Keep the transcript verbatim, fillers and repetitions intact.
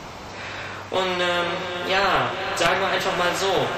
Und ähm, ja, sagen wir einfach mal so,